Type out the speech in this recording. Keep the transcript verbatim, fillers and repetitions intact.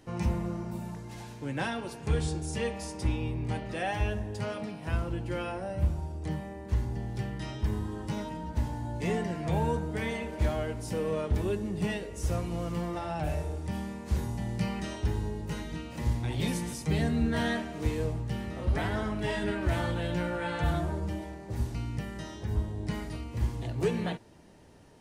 When I was pushing sixteen, my dad taught me how to drive. In an old graveyard so I wouldn't hit someone alive. I used to spin that wheel around and around and around. And when my